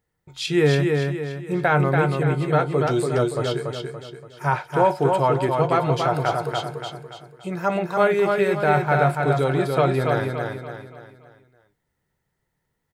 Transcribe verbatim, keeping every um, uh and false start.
چیه؟ چیه؟ این برنامه, برنامه که میگیم باید با جزئیات باشه. اهداف و تارگت ها باید مشخص باشه. این همون کاریه که در هدف گذاری سالیانه